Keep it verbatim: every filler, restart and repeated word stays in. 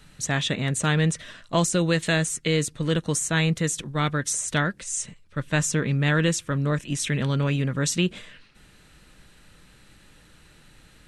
Sasha Ann Simons. Also with us is political scientist Robert Starks, professor emeritus from Northeastern Illinois University.